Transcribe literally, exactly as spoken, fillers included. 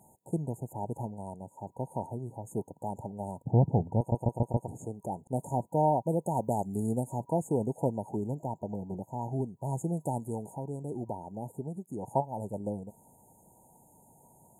ขึ้นรถไฟฟ้าไปทำงานนะครับก็ขอให้มีความสุขกับการทำงานเพราะว่าผมก็ก็ก็ก็เช่นกันนะครับก็บรรยากาศแบบนี้นะครับก็ชวนทุกคนมาคุยเรื่องการประเมินมูลค่าหุ้นนะซึ่งเป็นการโยงเข้าเรื่องได้อุบาทนะคือไม่ได้เกี่ยวข้องอะไรกันเลยนะ